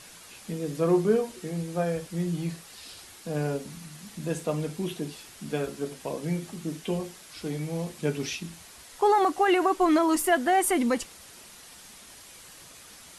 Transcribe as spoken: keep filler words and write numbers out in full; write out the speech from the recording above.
Він їх заробив, і він знає, він їх е, десь там не пустить, де, де попав. Він купив то, що йому для душі. Коли Миколі виповнилося десять, батьки